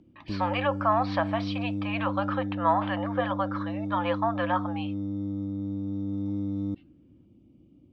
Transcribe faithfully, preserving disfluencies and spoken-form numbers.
Son éloquence a facilité le recrutement de nouvelles recrues dans les rangs de l'armée.